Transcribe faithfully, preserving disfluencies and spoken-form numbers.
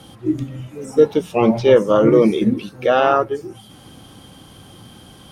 Cette frontière wallonne et picarde